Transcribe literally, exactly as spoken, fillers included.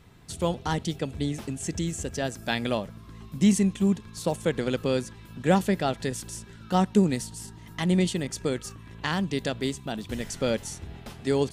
from I T companies in cities such as Bangalore. These include software developers, graphic artists, cartoonists, animation experts, and database management experts. They also